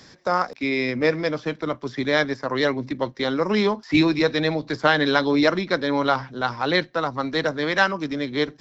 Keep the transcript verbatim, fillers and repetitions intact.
que merme, ¿no es cierto?, las posibilidades de desarrollar algún tipo de actividad en los ríos. Sí, hoy día tenemos, ustedes saben, en el lago Villarrica tenemos las, las alertas, las banderas de verano, que tiene que ver